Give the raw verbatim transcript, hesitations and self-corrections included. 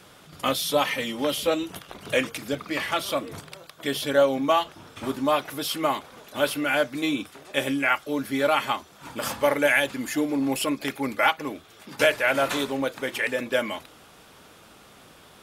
الصحي وصل الكذب حصل كسرة وما ودماغك في السما اسمع ابني اهل العقول في راحة الخبر لا عاد مشوم المصنط يكون بعقله بات على غيظ وما تباتش على ندامه.